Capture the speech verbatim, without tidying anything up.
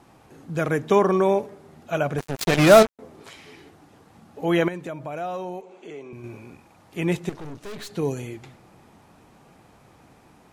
de retorno a la presencialidad, obviamente amparado en, en este contexto de